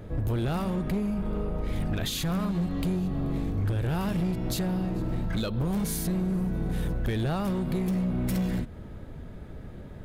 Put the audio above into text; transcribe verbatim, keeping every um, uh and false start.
बुलाओगे न शाम की करारी चाय लबों से पिलाओगे।